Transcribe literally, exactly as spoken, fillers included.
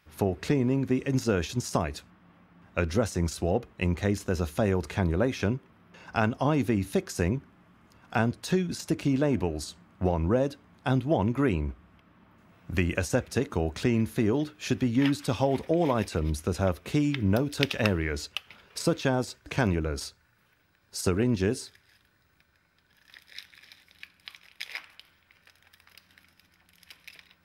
for cleaning the insertion site, a dressing swab in case there's a failed cannulation, an I V fixing, and two sticky labels, one red and one green. The aseptic or clean field should be used to hold all items that have key no-touch areas, such as cannulas, syringes,